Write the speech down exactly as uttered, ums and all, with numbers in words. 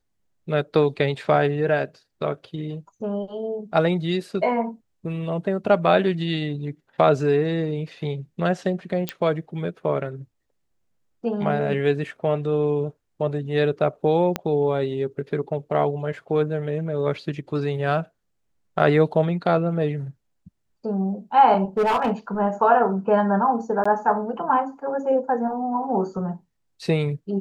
Não é to que a gente faz direto. Só que, Sim. além disso, É, não tem o trabalho de, de fazer, enfim. Não é sempre que a gente pode comer fora, né? Mas às sim. vezes quando, quando o dinheiro tá pouco, aí eu prefiro comprar algumas coisas mesmo. Eu gosto de cozinhar. Aí eu como em casa mesmo. Sim, é, realmente, comer fora, querendo ou não, você vai gastar muito mais do que você fazer um almoço, né? Sim.